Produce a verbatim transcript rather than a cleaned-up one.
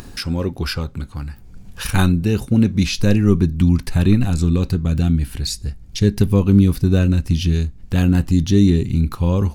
شما رو گشاد میکنه. خنده خون بیشتری رو به دورترین عضلات بدن میفرسته. چه اتفاقی میفته در نتیجه؟ در نتیجه این کار